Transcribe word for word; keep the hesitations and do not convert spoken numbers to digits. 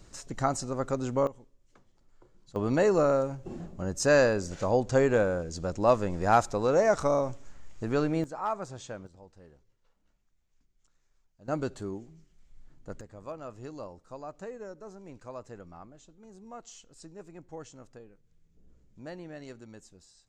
It's the concept of HaKadosh Baruch Hu. So b'meila, when it says that the whole Torah is about loving v'ahavta l'reacha, it really means Avas Hashem is the whole Torah. And number two, that the kavanah of Hillel, Kol HaTorah, doesn't mean Kol HaTorah mamish. It means much, a significant portion of Torah. Many, many of the mitzvahs.